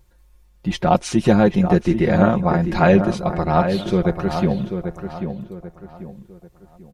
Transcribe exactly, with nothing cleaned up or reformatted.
Die Staatssicherheit in der D D R war ein Teil des Apparats zur Repression.